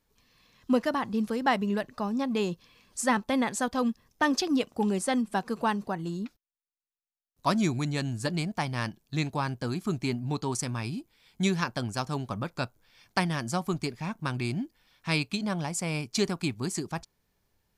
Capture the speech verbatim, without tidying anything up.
Mời các bạn đến với bài bình luận có nhan đề Giảm tai nạn giao thông, tăng trách nhiệm của người dân và cơ quan quản lý. Có nhiều nguyên nhân dẫn đến tai nạn liên quan tới phương tiện mô tô xe máy như hạ tầng giao thông còn bất cập, tai nạn do phương tiện khác mang đến hay kỹ năng lái xe chưa theo kịp với sự phát triển.